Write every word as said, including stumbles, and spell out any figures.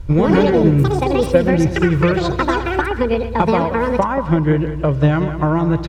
one hundred seventy-three verses. About five hundred of them are on the